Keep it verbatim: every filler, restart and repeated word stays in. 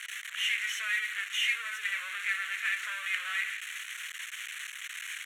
she decided that she wasn't able to give her the kind of quality of life